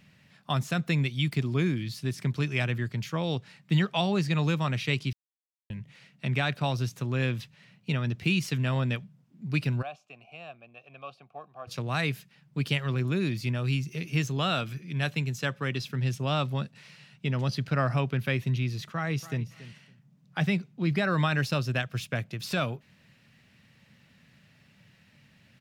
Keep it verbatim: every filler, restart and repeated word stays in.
on something that you could lose that's completely out of your control, then you're always going to live on a shaky foundation. And God calls us to live, you know, in the peace of knowing that we can rest in him, and the, in the most important parts of life, we can't really lose. You know, he's his love. Nothing can separate us from his love. You know, once we put our hope and faith in Jesus Christ, Christ. And I think we've got to remind ourselves of that perspective. So